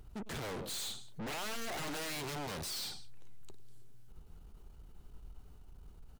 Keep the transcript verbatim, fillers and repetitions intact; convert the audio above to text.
Coats. Why are they in this?